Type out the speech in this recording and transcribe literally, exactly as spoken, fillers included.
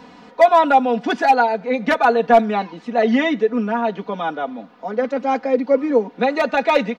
Commandant Fusala Gebale Damian, Sila Ye de Unaha Commandant. On the Taka Biro. Menja Takaidi.